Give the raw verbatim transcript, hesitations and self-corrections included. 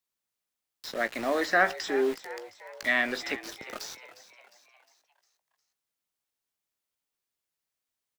So I can always have two, and let's take this bus.